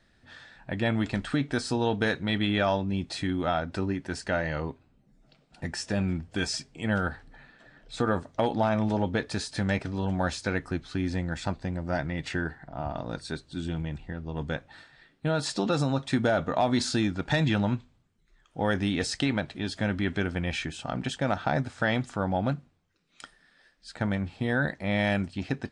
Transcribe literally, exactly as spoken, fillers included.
Again, we can tweak this a little bit. Maybe I'll need to uh, delete this guy out, extend this inner sort of outline a little bit just to make it a little more aesthetically pleasing or something of that nature. Uh, let's just zoom in here a little bit. You know, it still doesn't look too bad, but obviously the pendulum or the escapement is going to be a bit of an issue. So I'm just going to hide the frame for a moment. Let's come in here and you hit the